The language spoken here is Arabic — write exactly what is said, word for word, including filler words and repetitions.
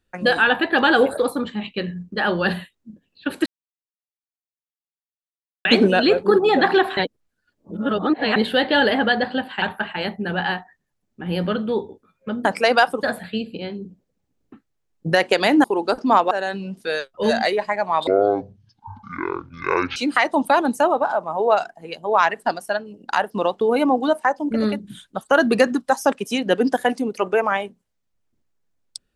ده يعني. على فكره بقى لو اخته اصلا مش هيحكي لها ده اول. شفت؟ بعدين لا ليه تكون ماليش هي دعوة. داخله في حياتي؟ ربنا يعني شويه كده الاقيها بقى داخله في حياتنا في حياتنا بقى. ما هي برضو مبدأ هتلاقي بقى في سخيف يعني. ده كمان خروجات مع بعض مثلا في أوه. اي حاجه مع بعض، يعني عايشين حياتهم فعلا سوا بقى. ما هو هي هو عارفها مثلا، عارف مراته وهي موجوده في حياتهم كده كده. مم. نفترض بجد بتحصل كتير، ده بنت خالتي متربيه معايا.